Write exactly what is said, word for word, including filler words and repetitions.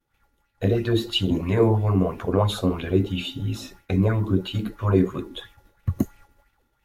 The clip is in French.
Elle est de style néo-roman pour l'ensemble de l'édifice et néo-gothique pour les voûtes.